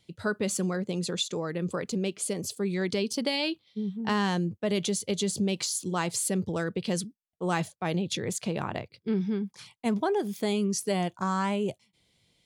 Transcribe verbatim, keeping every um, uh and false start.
purpose and where things are stored and for it to make sense for your day to day. Mm-hmm. Um, but it just, it just makes life simpler because life by nature is chaotic. Mm-hmm. And one of the things that I